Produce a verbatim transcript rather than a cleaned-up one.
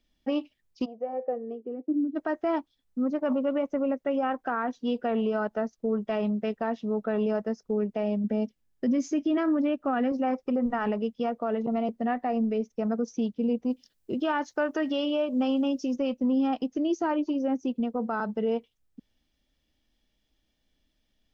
भी चीजें हैं करने के लिए। फिर मुझे पता है, मुझे कभी कभी ऐसे भी लगता है यार काश ये कर लिया होता स्कूल टाइम पे, काश वो कर लिया होता स्कूल टाइम पे। तो जिससे कि ना मुझे कॉलेज लाइफ के लिए ना लगे कि यार कॉलेज में मैंने इतना टाइम वेस्ट किया, मैं कुछ सीख ही ली थी। क्योंकि आजकल तो यही है, नई नई चीजें इतनी है, इतनी सारी चीजें हैं सीखने को, बाप रे।